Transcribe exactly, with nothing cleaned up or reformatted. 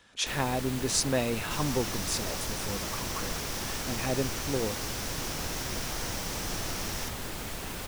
had in dismay humbled themselves before the conqueror and had implored